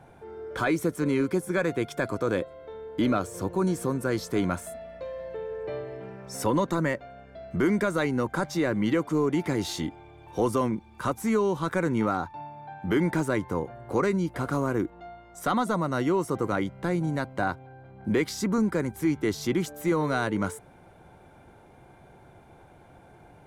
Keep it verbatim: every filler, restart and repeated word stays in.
大切に受け継がれてきたことで今そこに存在しています。そのため文化財の価値や魅力を理解し保存活用を図るには、文化財とこれに関わるさまざまな要素とが一体になった歴史文化について知る必要があります。